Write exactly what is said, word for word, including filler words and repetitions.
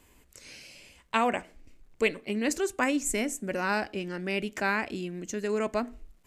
Ahora, bueno, en nuestros países, ¿verdad? En América y muchos de Europa,